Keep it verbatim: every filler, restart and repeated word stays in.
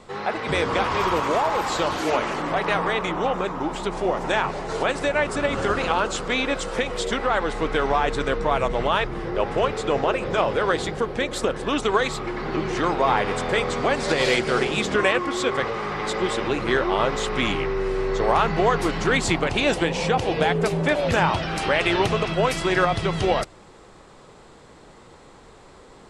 I think he may have gotten into the wall at some point. Right now, Randy Ruhlman moves to fourth. Now, Wednesday nights at eight thirty on Speed, it's Pinks. Two drivers put their rides and their pride on the line. No points, no money. No, they're racing for pink slips. Lose the race, lose your ride. It's Pinks Wednesday at eight thirty Eastern and Pacific, exclusively here on Speed. So we're on board with Dreese, but he has been shuffled back to fifth now. Randy Ruhlman, the points leader, up to fourth.